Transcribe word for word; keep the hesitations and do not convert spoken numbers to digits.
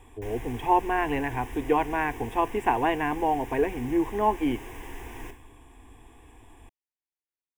โอ้โฮผมชอบมากเลยนะครับสุดยอดมากผมชอบที่สระว่ายน้ำมองออกไปแล้วเห็นวิวข้างนอกอีก